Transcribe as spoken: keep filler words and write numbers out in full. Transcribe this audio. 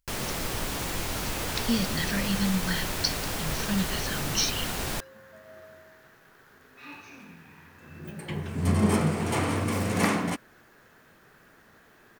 He had never even wept in front of his own sheep.